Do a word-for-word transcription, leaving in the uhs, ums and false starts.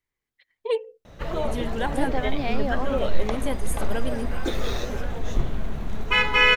انت مش ملاحظه ان مية وتمانية ان ايه يا برضه امي؟ ان انت هتستغربي ان انت